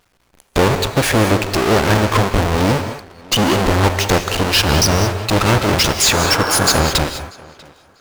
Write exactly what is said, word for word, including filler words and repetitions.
Dort befehligte er eine Kompanie, die in der Hauptstadt Kinshasa die Radiostation schützen sollte.